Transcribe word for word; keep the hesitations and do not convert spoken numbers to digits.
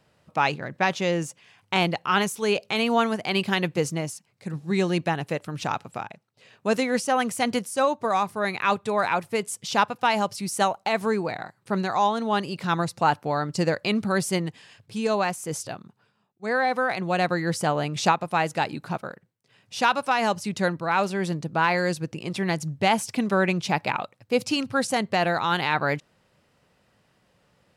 buy here at Betches. And honestly, anyone with any kind of business could really benefit from Shopify. Whether you're selling scented soap or offering outdoor outfits, Shopify helps you sell everywhere, from their all-in-one e-commerce platform to their in-person P O S system. Wherever and whatever you're selling, Shopify's got you covered. Shopify helps you turn browsers into buyers with the internet's best converting checkout, fifteen percent better on average.